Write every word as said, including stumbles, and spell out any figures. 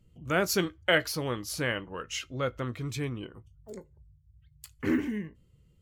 That's an excellent sandwich. Let them continue.